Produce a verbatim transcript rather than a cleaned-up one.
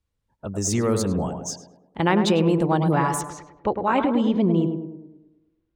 of the zeros and ones. And I'm Jamie, the one who asks, but why do we even need